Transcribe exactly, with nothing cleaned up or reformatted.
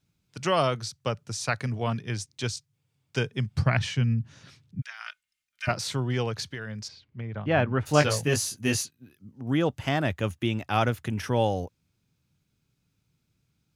the drugs, but the second one is just the impression that that surreal experience made on yeah, him. It reflects so, this this real panic of being out of control.